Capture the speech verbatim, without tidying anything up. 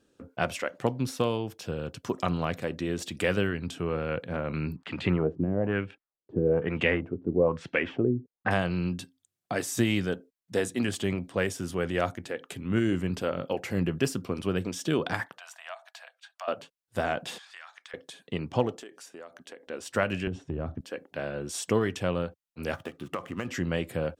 abstract problem solve, to, to put unlike ideas together into a um, continuous narrative, to engage with the world spatially. And I see that there's interesting places where the architect can move into alternative disciplines where they can still act as the architect, but that the architect in politics, the architect as strategist, the architect as storyteller, and the architect as documentary maker